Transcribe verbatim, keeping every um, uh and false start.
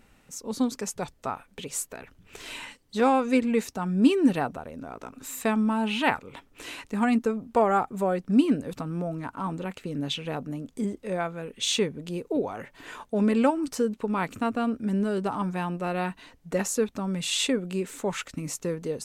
och som ska stötta brister. Jag vill lyfta min räddare i nöden, Femarel. Det har inte bara varit min utan många andra kvinnors räddning i över tjugo år. Och med lång tid på marknaden, med nöjda användare, dessutom med tjugo forskningsstudier,